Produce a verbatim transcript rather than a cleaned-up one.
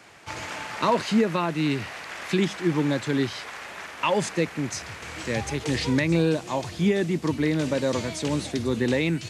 Auch hier war die Pflichtübung natürlich aufdeckend der technischen Mängel. Auch hier die Probleme bei der Rotationsfigur Delane.